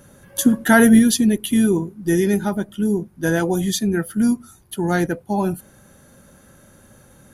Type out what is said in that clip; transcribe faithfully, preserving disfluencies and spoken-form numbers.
Two Caribous in a queue, they didn't have a clue that I was using their flute to write the poem.